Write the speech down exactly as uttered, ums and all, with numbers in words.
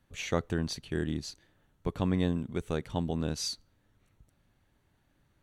obstruct their insecurities, but coming in with like humbleness